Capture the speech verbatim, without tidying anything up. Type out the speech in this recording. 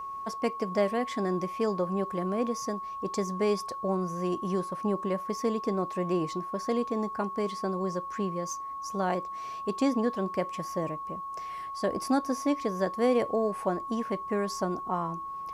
Prospective direction in the field of nuclear medicine, it is based on the use of nuclear facility, not radiation facility, in comparison with the previous slide. It is neutron capture therapy. So it's not a secret that very often if a person uh,